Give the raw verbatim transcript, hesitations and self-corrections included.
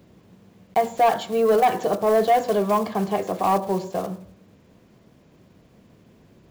As such, we would like to apologize for the wrong context of our poster.